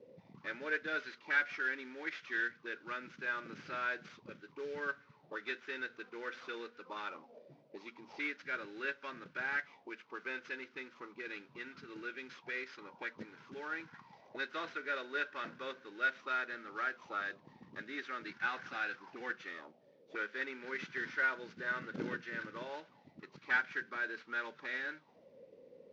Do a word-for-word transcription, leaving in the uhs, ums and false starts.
And what it does is capture any moisture that runs down the sides of the door or gets in at the door sill at the bottom. As you can see, it's got a lip on the back which prevents anything from getting into the living space and affecting the flooring. And it's also got a lip on both the left side and the right side, and these are on the outside of the door jamb. So if any moisture travels down the door jamb at all, it's captured by this metal pan,